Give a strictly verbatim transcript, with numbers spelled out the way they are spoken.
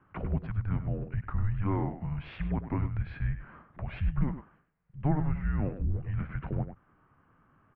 trop motivé d'éléments et qu'il a euh, six mois de période d'essai possible, dans la mesure où il a fait trois mois.